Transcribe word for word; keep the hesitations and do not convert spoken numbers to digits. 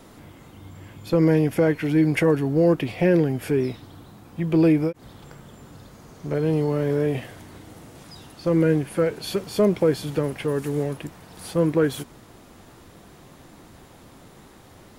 Some manufacturers even charge a warranty handling fee. You believe that? But anyway, they some manufa- some places don't charge a warranty. Some places